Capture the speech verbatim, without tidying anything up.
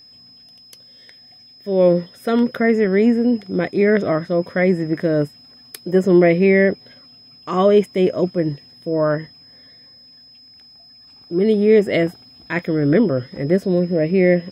For some crazy reason, my ears are so crazy because this one right here always stay open for many years as I can remember. And this one right here